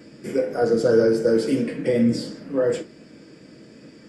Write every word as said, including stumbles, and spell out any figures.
As I say, those those ink pens wrote